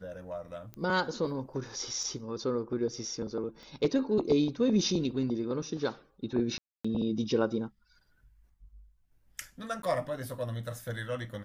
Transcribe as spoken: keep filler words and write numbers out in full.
vedere, guarda. Ma sono curiosissimo, sono curiosissimo. sono- E, tu- cu- e i tuoi vicini, quindi li conosci già? I tuoi vicini di gelatina? Non ancora, poi adesso quando mi trasferirò li